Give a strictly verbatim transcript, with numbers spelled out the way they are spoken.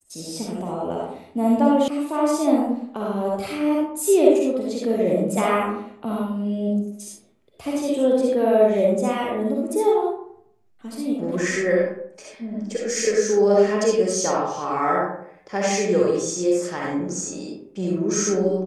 想到了，难道是他发现，呃，他借住的这个人家，嗯，他借住的这个人家人都不见了？好像也不是，嗯，就是说他这个小孩儿他是有一些残疾，比如说